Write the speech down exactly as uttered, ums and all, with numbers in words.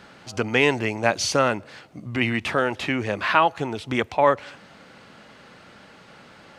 He's demanding that son be returned to him. How can this be a part